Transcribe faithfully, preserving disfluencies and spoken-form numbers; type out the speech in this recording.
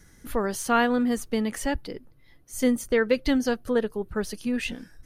for asylum has been accepted, since they're victims of political persecution.